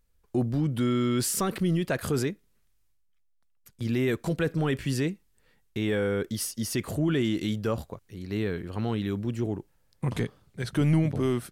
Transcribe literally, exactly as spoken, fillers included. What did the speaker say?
Au bout de cinq minutes à creuser, il est complètement épuisé et euh, il, il s'écroule et, et il dort, quoi. Et il est euh, vraiment il est au bout du rouleau. Ok. Est-ce que nous on bon. peut